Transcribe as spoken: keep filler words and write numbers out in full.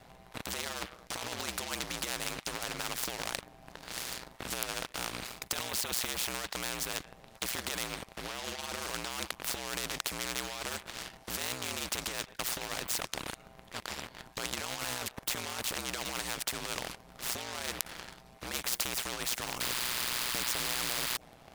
they are probably going to be getting the right amount of fluoride. The um, Dental Association recommends that if you're getting well water or non-fluoridated community water, then you need to get a fluoride supplement. Okay. But you don't want to have too much and you don't want to have too little. Fluoride makes teeth really strong, makes enamel